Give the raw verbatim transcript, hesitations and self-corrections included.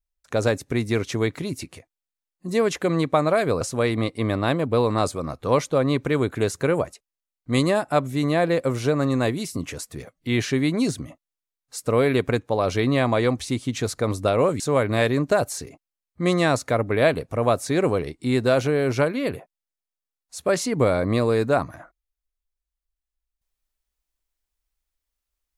сказать придирчивой критики. Девочкам не понравилось, своими именами было названо то, что они привыкли скрывать. Меня обвиняли в женоненавистничестве и шовинизме. Строили предположения о моем психическом здоровье, сексуальной ориентации. Меня оскорбляли, провоцировали и даже жалели. Спасибо, милые дамы.